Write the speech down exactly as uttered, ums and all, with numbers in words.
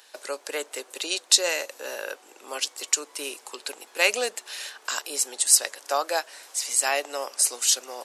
Prete priče, možete čuti kulturni pregled, a između svega toga svi zajedno slušamo